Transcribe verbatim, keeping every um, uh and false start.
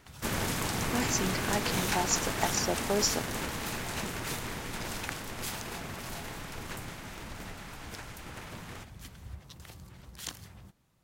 I think I can best as a person.